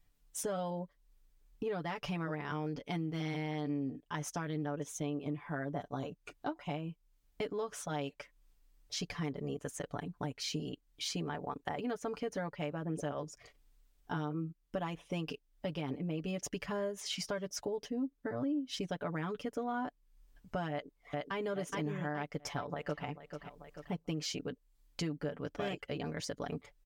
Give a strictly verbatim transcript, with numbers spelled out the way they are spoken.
So, you know, that came around, and then I started noticing in her that, like, okay, it looks like she kind of needs a sibling. Like she, she might want that. You know, some kids are okay by themselves. Um, but I think, again, maybe it's because she started school too early. She's like around kids a lot. But I noticed in her, I could tell, like, okay, like, okay, like, okay, I think she would do good with like a younger sibling.